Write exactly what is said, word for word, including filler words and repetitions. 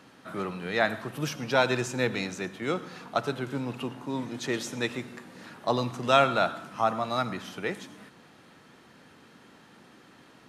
yorumluyor. Yani kurtuluş mücadelesine benzetiyor. Atatürk'ün nutuku içerisindeki alıntılarla harmanlanan bir süreç.